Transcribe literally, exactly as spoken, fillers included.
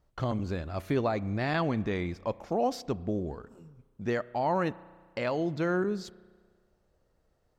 comes in. I feel like nowadays, across the board, there aren't elders